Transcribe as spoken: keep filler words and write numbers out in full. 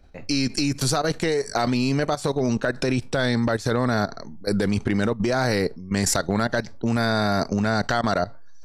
Y, y tú sabes que a mí me pasó con un carterista en Barcelona, de mis primeros viajes, me sacó una, una, una cámara